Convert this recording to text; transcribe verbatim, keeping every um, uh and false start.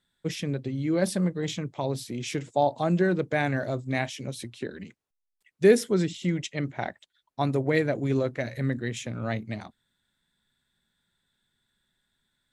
notion that the U S immigration policy should fall under the banner of national security. This was a huge impact on the way that we look at immigration right now.